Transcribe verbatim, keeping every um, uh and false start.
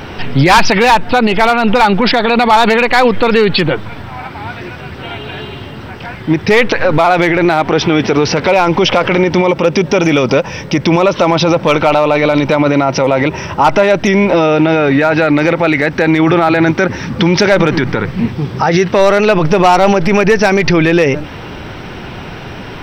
या सगळ्या आजच्या निकालानंतर अंकुश काकडेंना बाळा भेगडे काय उत्तर देऊ इच्छितात? मी थेट बाळा भेगडेंना हा प्रश्न विचारतो. सकाळी अंकुश काकडेंनी तुम्हाला प्रत्युत्तर दिलं होतं की तुम्हालाच तमाशाचा फळ काढावा लागेल आणि त्यामध्ये नाचावं लागेल. आता या तीन या ज्या नगरपालिका आहेत त्या निवडून आल्यानंतर तुमचं काय प्रत्युत्तर आहे? अजित पवारांना फक्त बारामतीमध्येच आम्ही ठेवलेलं आहे.